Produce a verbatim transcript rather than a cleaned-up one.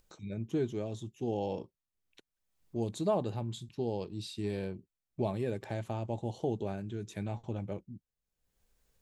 可能最主要是做，我知道的他们是做一些网页的开发，包括后端，就是前端、后端，比